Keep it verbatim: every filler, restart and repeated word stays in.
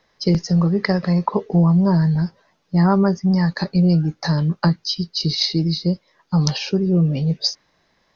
keretse ngo bigaragaye ko uwo mwana yaba amaze imyaka irenga itanu acikishirije amashuri y'ubumenyi gusa